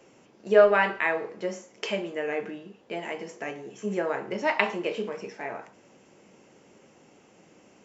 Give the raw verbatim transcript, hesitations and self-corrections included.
year one I would just camp in the library then I just study since year one that's why I can get three point six five what